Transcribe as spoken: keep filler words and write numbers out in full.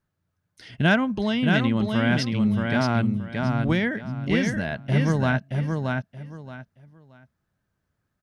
And I don't blame I don't anyone blame for asking anyone for asking God, God, where God, is that everlasting, everlasting, everlasting, everlasting.